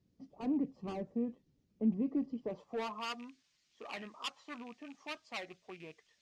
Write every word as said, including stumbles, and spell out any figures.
Angezweifelt entwickelt sich das Vorhaben zu einem absoluten Vorzeigeprojekt.